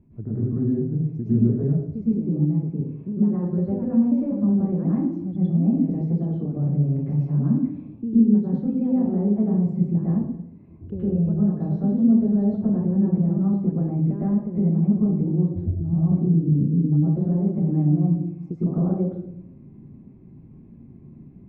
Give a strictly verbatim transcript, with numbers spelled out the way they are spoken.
Aquest projecte, biblioteca? Sí, sí, sí, sí. Mira, el projecte va néixer fa un parell d'anys, més o menys, gràcies al suport de CaixaBank, i va sorgir arrel de la necessitat que, bueno, que els socis moltes vegades quan arriben al diagnòstic o a l'entitat te demanen contingut, no? I, i moltes vegades tenim en ment psicòlegs,